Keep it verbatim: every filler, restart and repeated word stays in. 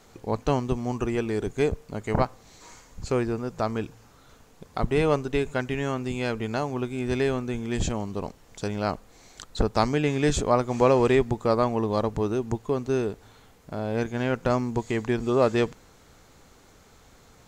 மொத்தம் வந்து மூன்று இயல் இருக்குது. ஓகேவா? ஸோ இது வந்து தமிழ். அப்படியே வந்துட்டு கண்டினியூ வந்தீங்க அப்படின்னா உங்களுக்கு இதிலே வந்து இங்கிலீஷும் வந்துடும். சரிங்களா? ஸோ தமிழ் இங்கிலீஷ் வழக்கம் போல் ஒரே புக்காக தான் உங்களுக்கு வரப்போகுது. புக்கு வந்து ஏற்கனவே டேர்ம் புக் எப்படி இருந்ததோ அதே